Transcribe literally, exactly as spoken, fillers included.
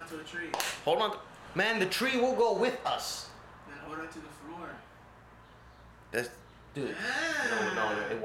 To a tree. Hold on. Man, the tree will go with us. Then hold on to the floor. That's... Dude. Yeah. No, no, no. It